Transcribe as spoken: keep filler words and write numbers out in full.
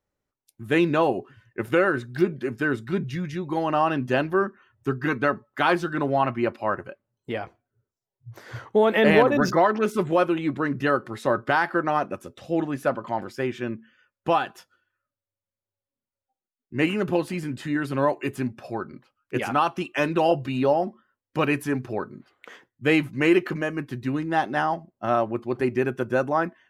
They know if there's good if there's good juju going on in Denver, they're good. Their guys are going to want to be a part of it. Yeah. Well, and, and, and what regardless is... of whether you bring Derek Brassard back or not, that's a totally separate conversation. But making the postseason two years in a row, it's important. It's yeah. not the end all be all, but it's important. They've made a commitment to doing that now uh, with what they did at the deadline.